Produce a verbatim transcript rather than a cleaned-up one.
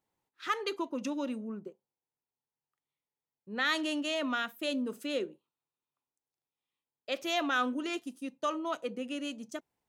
hande koko jogori wulde nange nge ma feeñ no feewi ete ma nguleki ki tolno e degereji cap